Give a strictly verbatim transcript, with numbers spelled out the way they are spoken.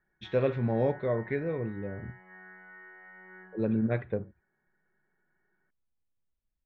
تشتغل في مواقع وكده ولا ولا من المكتب؟